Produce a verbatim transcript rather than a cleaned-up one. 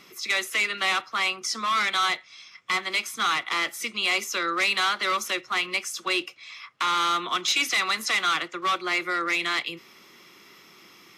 to go see them. They are playing tomorrow night and the next night at Sydney Acer Arena. They're also playing next week um, on Tuesday and Wednesday night at the Rod Laver Arena in